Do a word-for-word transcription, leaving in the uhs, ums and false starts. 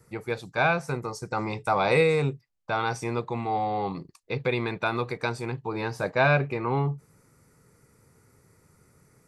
yo fui a su casa, entonces también estaba él, estaban haciendo como experimentando qué canciones podían sacar, qué no.